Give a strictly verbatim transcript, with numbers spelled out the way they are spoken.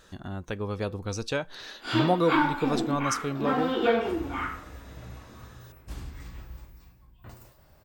tego wywiadu w gazecie. Mogę opublikować go na swoim blogu.